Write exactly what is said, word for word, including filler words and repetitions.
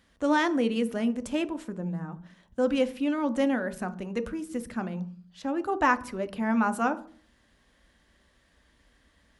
The landlady is laying the table for them now. There'll be a funeral dinner or something. The priest is coming. Shall we go back to it, Karamazov?"